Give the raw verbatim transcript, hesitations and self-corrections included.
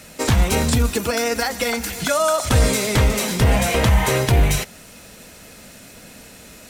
And you can play that game your way.